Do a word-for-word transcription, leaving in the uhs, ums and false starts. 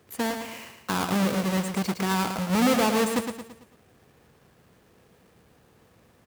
A on mi vždycky říká, mami, dávej si